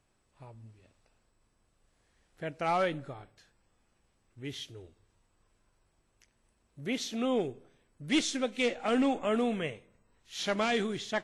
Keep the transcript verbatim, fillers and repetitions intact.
haben wird. Vertraue in Gott, Vishnu. Vishnu विश्व के अणु अणु में समाई हुई शक्ति